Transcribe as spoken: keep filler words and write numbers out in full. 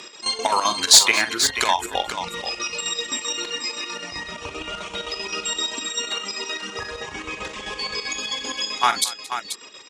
are on the Standard Golf Ball. I'm, I'm